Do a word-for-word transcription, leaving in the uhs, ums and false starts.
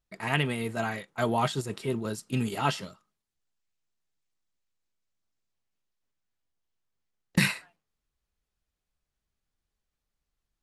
anime that I, I watched as a kid was Inuyasha.